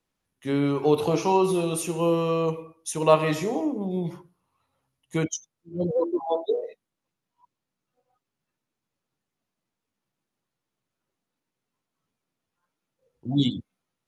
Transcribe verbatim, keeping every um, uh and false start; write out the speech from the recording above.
Que autre chose euh, sur, euh, sur la région ou que tu pourrais me demander? Oui,